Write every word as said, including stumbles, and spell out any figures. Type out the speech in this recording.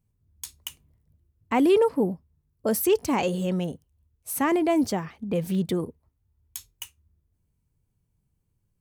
Ali Nuhu, Osita Eheme, Sani Danja, Davido.